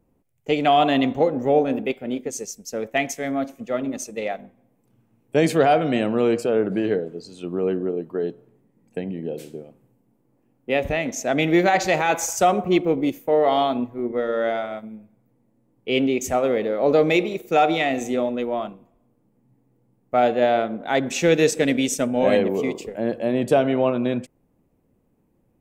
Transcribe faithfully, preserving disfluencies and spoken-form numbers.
taking on an important role in the Bitcoin ecosystem. So thanks very much for joining us today, Adam. Thanks for having me. I'm really excited to be here. This is a really, really great thing you guys are doing. Yeah, thanks. I mean, we've actually had some people before on who were um, in the accelerator, although maybe Flavien is the only one. But um, I'm sure there's going to be some more hey, in the future. Anytime you want an intro.